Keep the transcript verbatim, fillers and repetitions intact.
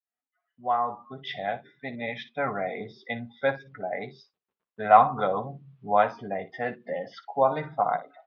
While Buchev finished the race in fifth place, Longo was later disqualified.